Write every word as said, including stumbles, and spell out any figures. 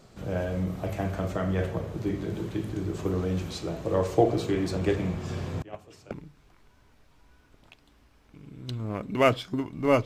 Um, I can't confirm yet what the, the, the, the, the full arrangements of that, but our focus really is on getting the office. Два, два.